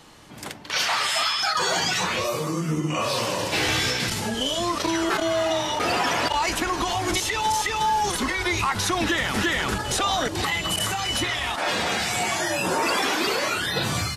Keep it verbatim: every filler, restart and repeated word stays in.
相手のゴールにしよう スリーディー アクションゲームゲーム超